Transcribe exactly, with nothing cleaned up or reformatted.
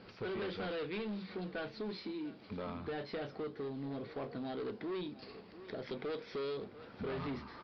Părmeșoare vin, fruntea sus și da. De aceea scot un număr foarte mare de pui ca să pot să rezist.